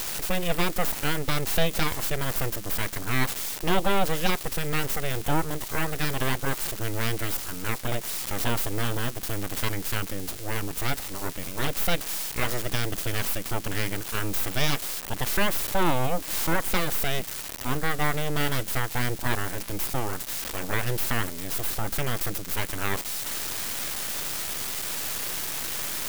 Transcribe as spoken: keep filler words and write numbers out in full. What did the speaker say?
between Juventus and Benfica a few minutes into the second half. No goals as yet between Man City and Dortmund. Home again at the Red Rocks between Rangers and Napoli. There's also nil now between the defending champions Real Madrid and R B Leipzig, as is the game between F C Copenhagen and Sevilla. But the first foul for Chelsea under their new manager Graham Potter has been scored by Raheem Sterling. He's just scored two minutes into the second half.